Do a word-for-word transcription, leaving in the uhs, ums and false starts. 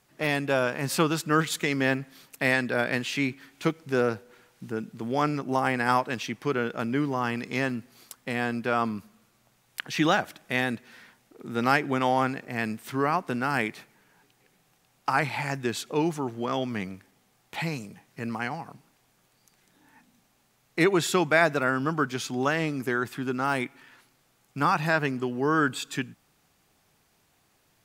And uh, and so this nurse came in, and uh, and she took the, the the one line out, and she put a, a new line in, and um, she left. And the night went on, and throughout the night, I had this overwhelming pain in my arm. It was so bad that I remember just laying there through the night, not having the words to